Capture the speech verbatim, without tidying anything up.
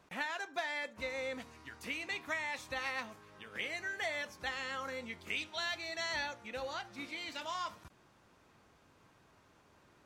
Had a bad game, your teammate crashed out, your internet's down, and you keep lagging out. You know what? G G's, I'm off.